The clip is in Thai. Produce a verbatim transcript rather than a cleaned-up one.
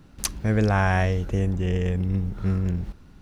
ไม่เป็นไรเย็นๆอืม